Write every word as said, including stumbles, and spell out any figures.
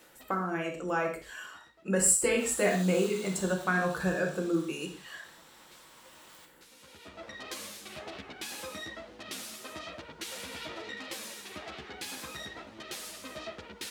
find like mistakes that made it into the final cut of the movie.